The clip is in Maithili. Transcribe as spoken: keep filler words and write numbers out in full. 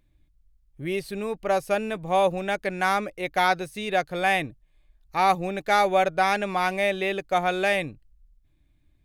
विष्णु प्रसन्न भऽ हुनक नाम एकादशी रखलनि आ हुनका वरदान माङय लेल कहलनि।